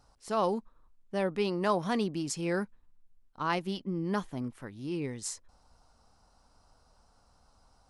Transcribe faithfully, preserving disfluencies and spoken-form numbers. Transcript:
So, there being no honeybees here, I've eaten nothing for years.